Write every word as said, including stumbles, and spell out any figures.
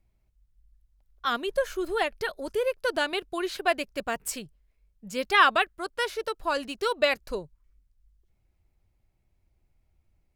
আমি তো শুধু একটা অতিরিক্ত দামের পরিষেবা দেখতে পাচ্ছি, যেটা আবার প্রত্যাশিত ফল দিতেও ব্যর্থ।